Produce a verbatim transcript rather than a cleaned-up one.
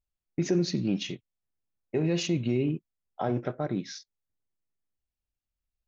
Pensa no seguinte, eu já cheguei a ir para Paris.